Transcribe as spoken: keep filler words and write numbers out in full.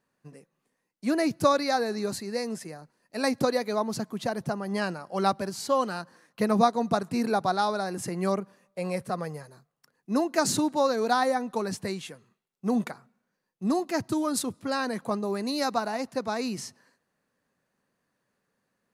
Y una historia de diosidencia es la historia que vamos a escuchar esta mañana, o la persona que nos va a compartir la palabra del Señor en esta mañana. Nunca supo de Bryan College, nunca. Nunca estuvo en sus planes cuando venía para este país